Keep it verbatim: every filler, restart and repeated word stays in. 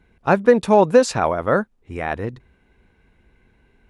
I've been told this, however," he added.